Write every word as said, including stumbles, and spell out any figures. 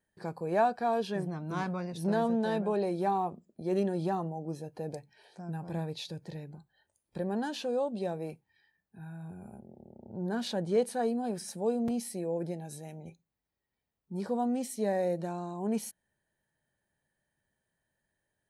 Kako ja kažem, znam najbolje, što znam je za najbolje ja, jedino ja mogu za tebe tako napraviti što treba. Prema našoj objavi, uh, naša djeca imaju svoju misiju ovdje na zemlji. Njihova misija je da oni